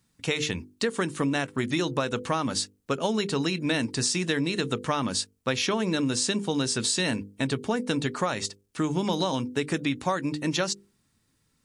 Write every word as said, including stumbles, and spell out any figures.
different from that revealed by the promise, but only to lead men to see their need of the promise, by showing them the sinfulness of sin, and to point them to Christ, through whom alone they could be pardoned and justified.